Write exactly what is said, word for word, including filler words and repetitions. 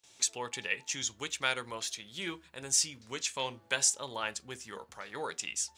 explore today. Choose which matter most to you and then see which phone best aligns with your priorities.